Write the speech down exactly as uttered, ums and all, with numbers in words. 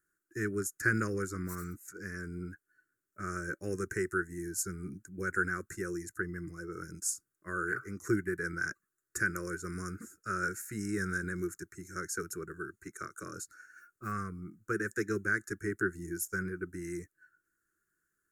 it was ten dollars a month and uh, all the pay-per-views and what are now P L E's premium live events are yeah. included in that ten dollars a month uh, fee, and then it moved to Peacock, so it's whatever Peacock costs. Um, but if they go back to pay-per-views, then it'll be